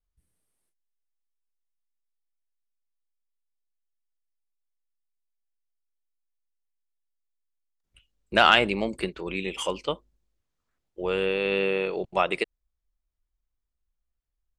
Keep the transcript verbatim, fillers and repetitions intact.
لا عادي، ممكن تقولي لي الخلطة و... وبعد كده